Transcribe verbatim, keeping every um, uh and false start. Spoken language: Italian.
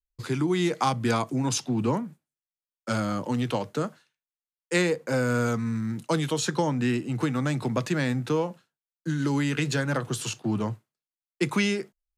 che lui abbia uno scudo eh, ogni tot e ehm, ogni tot secondi in cui non è in combattimento lui rigenera questo scudo. E qui